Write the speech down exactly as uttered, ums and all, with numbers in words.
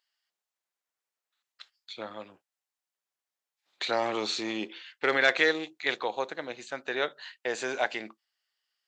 Claro. Claro, sí. Pero mira que el que el cojote que me dijiste anterior, ese aquí en